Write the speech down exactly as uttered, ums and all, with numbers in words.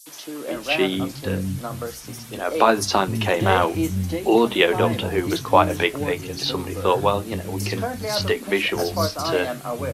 achieved, and you know, by the time they came out, audio Doctor Who was quite a big thing, and somebody thought, well, you know, we can stick visuals to